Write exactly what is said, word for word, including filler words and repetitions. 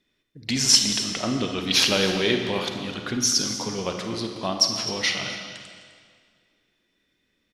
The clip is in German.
Dieses Lied und andere wie Fly Away brachten ihre Künste im Koloratursopran zum Vorschein.